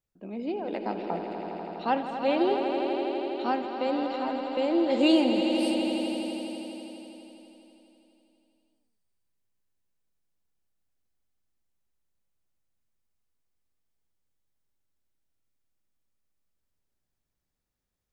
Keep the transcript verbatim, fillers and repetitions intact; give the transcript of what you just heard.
ماشي، اقول لك على الحرف. حرف ال حرف ال حرف الغين.